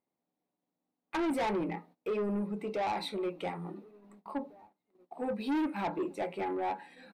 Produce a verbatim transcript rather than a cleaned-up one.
আমি জানি না এই অনুভূতিটা আসলে কেমন, খুব গভীর ভাবে যাকে আমরা